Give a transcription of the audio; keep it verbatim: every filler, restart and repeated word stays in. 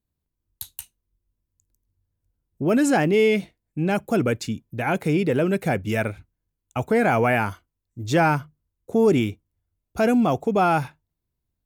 Wani zane na kwalbati da aka yi da launuka biyar. Akwai rawaya, ja, kore, farin makuba